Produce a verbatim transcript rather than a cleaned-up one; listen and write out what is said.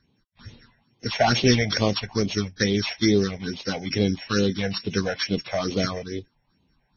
The fascinating consequence of Bayes' theorem is that we can infer against the direction of causality.